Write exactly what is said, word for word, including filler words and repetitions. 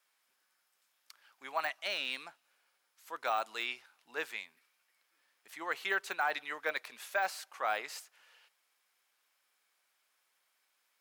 We want to aim for godly living. If you were here tonight and you were going to confess Christ,